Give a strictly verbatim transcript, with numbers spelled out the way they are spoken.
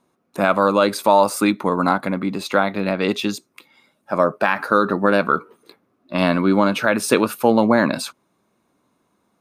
to have our legs fall asleep where we're not going to be distracted, have itches, have our back hurt or whatever. And we want to try to sit with full awareness.